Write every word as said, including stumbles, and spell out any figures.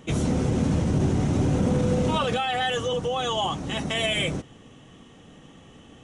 Oh, the guy had his little boy along. Hey.